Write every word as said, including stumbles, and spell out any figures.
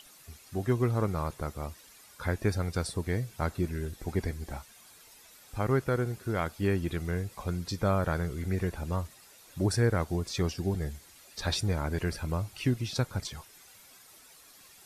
목욕을 하러 나왔다가 갈대상자 속에 아기를 보게 됩니다. 바로에 따른 그 아기의 이름을 건지다라는 의미를 담아 모세라고 지어주고는 자신의 아들을 삼아 키우기 시작하지요.